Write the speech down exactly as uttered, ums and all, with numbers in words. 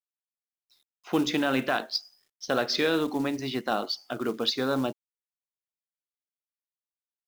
Funcionalitats: selecció de documents digitals, agrupació de materials.